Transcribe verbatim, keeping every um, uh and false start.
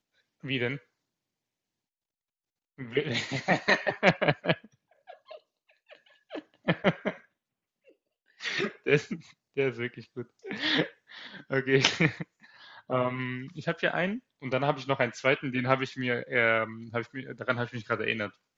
Wie denn? Wi- Der ist, der ist wirklich gut. Okay. Ähm, ich habe hier einen und dann habe ich noch einen zweiten, den habe ich mir, ähm, habe ich mir, daran habe ich mich gerade erinnert.